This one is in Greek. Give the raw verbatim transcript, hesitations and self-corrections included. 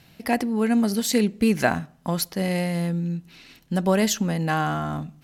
Κάτι που μπορεί να μας δώσει ελπίδα, ώστε να μπορέσουμε να